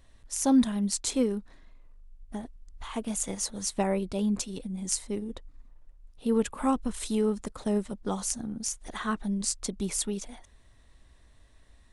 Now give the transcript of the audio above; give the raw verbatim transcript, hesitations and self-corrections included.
Sometimes, too, but Pegasus was very dainty in his food. He would crop a few of the clover blossoms that happened to be sweetest.